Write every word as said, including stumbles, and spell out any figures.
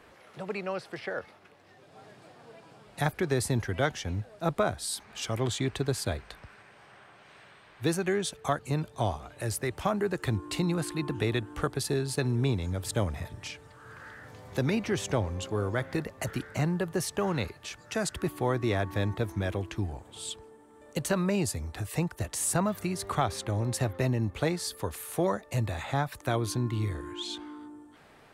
Nobody knows for sure. After this introduction, a bus shuttles you to the site. Visitors are in awe as they ponder the continuously debated purposes and meaning of Stonehenge. The major stones were erected at the end of the Stone Age, just before the advent of metal tools. It's amazing to think that some of these cross stones have been in place for four and a half thousand years.